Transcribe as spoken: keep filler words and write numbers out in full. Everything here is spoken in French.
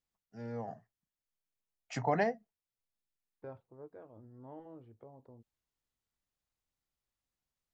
Euh, Tu connais? Dark Vader? Non, j'ai pas entendu.